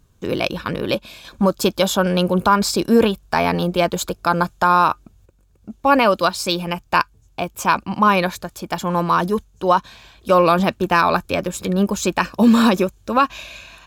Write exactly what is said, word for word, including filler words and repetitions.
yli ihan yli. Mutta sitten jos on niin kun tanssiyrittäjä, niin tietysti kannattaa paneutua siihen, että että sä mainostat sitä sun omaa juttua, jolloin se pitää olla tietysti niin kuin sitä omaa juttua.